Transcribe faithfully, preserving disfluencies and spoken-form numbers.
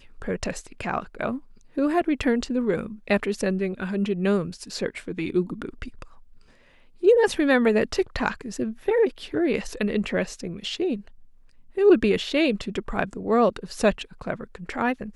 protested Calico, who had returned to the room after sending a hundred gnomes to search for the Oogaboo people. You must remember that Tik-Tok is a very curious and interesting machine. It would be a shame to deprive the world of such a clever contrivance.